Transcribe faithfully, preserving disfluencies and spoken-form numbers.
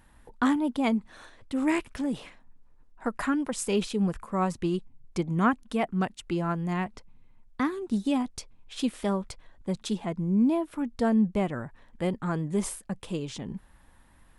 on again, directly. Her conversation with Crosby did not get much beyond that, and yet she felt that she had never done better than on this occasion.